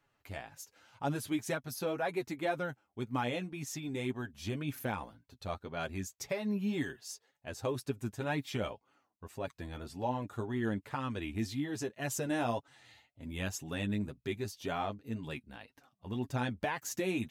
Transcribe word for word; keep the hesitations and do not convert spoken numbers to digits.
Cast. On this week's episode, I get together with my N B C neighbor Jimmy Fallon to talk about his ten years as host of The Tonight Show, reflecting on his long career in comedy, his years at S N L, and yes, landing the biggest job in late night. A little time backstage